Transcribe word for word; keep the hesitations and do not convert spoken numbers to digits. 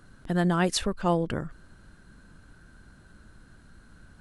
and the nights were colder.